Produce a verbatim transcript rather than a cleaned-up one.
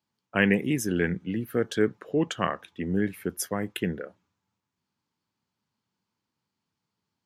Eine Eselin lieferte pro Tag die Milch für zwei Kinder.